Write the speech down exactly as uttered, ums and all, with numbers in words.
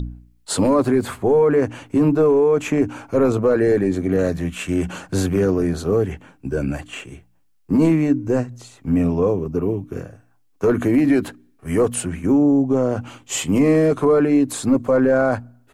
Смотрит в поле, инда очи разболелись глядячи с белой зори до ночи. Не видать милого друга, только видит, вьется вьюга, снег валится на поля,